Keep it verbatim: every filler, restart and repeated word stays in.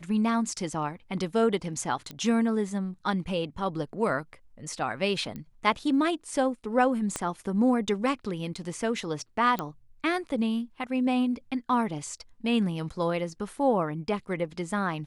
renounced his art and devoted himself to journalism, unpaid public work, and starvation. That he might so throw himself the more directly into the socialist battle, Anthony had remained an artist, mainly employed as before in decorative design,